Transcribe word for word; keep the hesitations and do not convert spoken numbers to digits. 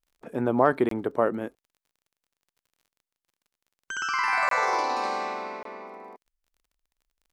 in the marketing department.